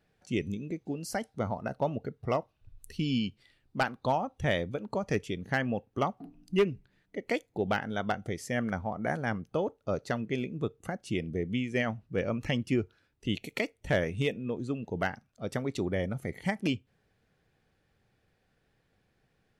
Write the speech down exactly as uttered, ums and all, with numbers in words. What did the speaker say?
triển những cái cuốn sách và họ đã có một cái blog, thì bạn có thể vẫn có thể triển khai một blog, nhưng cái cách của bạn là bạn phải xem là họ đã làm tốt ở trong cái lĩnh vực phát triển về video, về âm thanh chưa, thì cái cách thể hiện nội dung của bạn ở trong cái chủ đề nó phải khác đi.